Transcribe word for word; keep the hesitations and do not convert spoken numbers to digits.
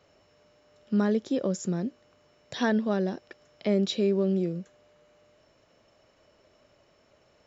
Maliki Osman, Tan Hwa Luck and Chay Weng Yew.